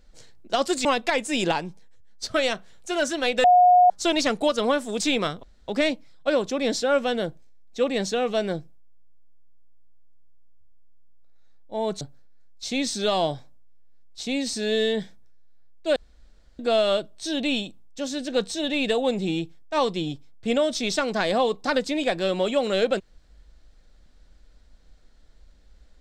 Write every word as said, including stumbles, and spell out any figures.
然后自己用来盖自己蓝，所以啊，真的是没得。所以你想郭怎么会服气嘛 ？OK， 哎呦，九点十二分了，九点十二分了。哦，其实哦，其实对这个智利，就是这个智利的问题，到底皮诺奇上台以后，他的经济改革有没有用呢？有一本